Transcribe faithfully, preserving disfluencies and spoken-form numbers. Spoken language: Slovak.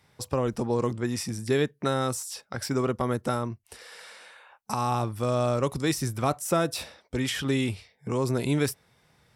Rozprávali, to bol rok dvetisícdevätnásť, ak si dobre pamätám. A v roku dvetisícdvadsať prišli rôzne investície